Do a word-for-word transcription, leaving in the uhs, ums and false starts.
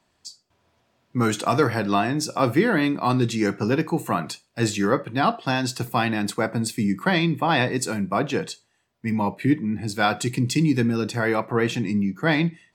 Most other headlines are veering on the geopolitical front, as Europe now plans to finance weapons for Ukraine via its own budget. Meanwhile, Putin has vowed to continue the military operation in Ukraine